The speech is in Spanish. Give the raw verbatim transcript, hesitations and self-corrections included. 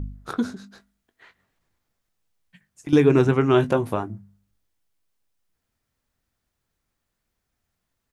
Sí le conoce, pero no es tan fan.